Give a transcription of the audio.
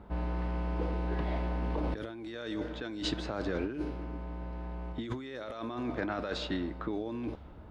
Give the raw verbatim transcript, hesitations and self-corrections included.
열왕기하 육 장 이십사 절 이후에 아람 왕 벤하닷이 그 온